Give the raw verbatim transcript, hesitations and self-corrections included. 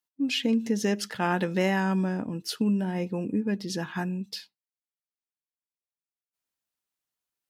Und schenk dir selbst gerade Wärme und Zuneigung über diese Hand.